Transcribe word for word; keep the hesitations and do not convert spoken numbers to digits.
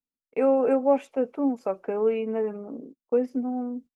Eu eu gosto de atum, só que ali na coisa não